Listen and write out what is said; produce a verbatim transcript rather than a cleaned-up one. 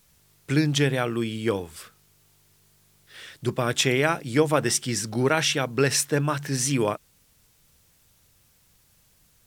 Plângerea lui Iov. După aceea, Iov a deschis gura și a blestemat ziua.